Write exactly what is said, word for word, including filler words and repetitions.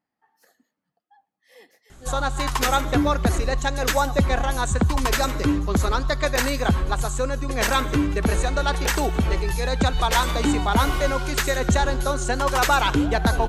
Son así ignorantes porque si le echan el guante querrán hacerte un mediante. Consonantes que denigran las acciones de un errante, despreciando la actitud de quien quiere echar pa'lante. Y si pa'lante no quisiera echar, entonces no grabara. Y hasta con